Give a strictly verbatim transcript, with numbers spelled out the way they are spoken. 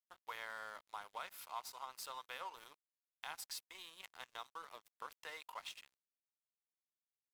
where my wife, Asalahan Selambeolu, asks me a number of birthday questions.